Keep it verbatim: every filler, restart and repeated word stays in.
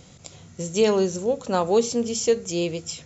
сделай звук на восемьдесят девять